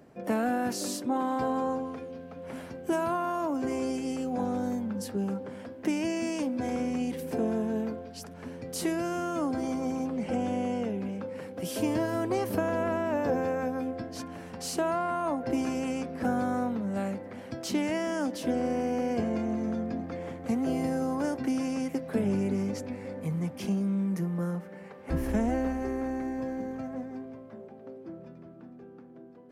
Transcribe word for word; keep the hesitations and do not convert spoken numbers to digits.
The small, lowly ones will be made first to inherit the universe. So become like children, and you will be the greatest in the kingdom of heaven.